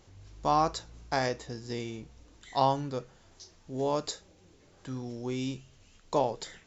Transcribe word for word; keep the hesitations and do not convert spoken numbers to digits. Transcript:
But at the end, what do we got?